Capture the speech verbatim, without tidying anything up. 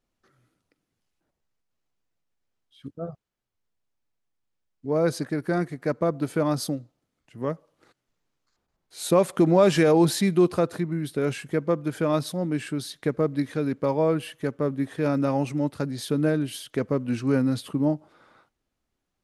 Super. Ouais, c'est quelqu'un qui est capable de faire un son, tu vois? Sauf que moi, j'ai aussi d'autres attributs. C'est-à-dire, je suis capable de faire un son, mais je suis aussi capable d'écrire des paroles, je suis capable d'écrire un arrangement traditionnel, je suis capable de jouer un instrument.